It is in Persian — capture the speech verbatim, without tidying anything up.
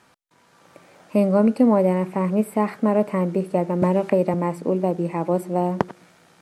هنگامی که مادرم فهمید، سخت مرا تنبیه کرد و مرا غیرمسئول و بی‌حواس و